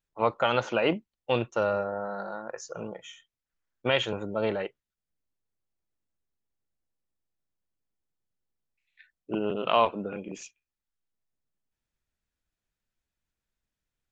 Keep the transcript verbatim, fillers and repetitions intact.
افكر انا في لعيب وانت اسال. ماشي. ماشي، انا في دماغي لعيب. ال- اه في الدوري الانجليزي.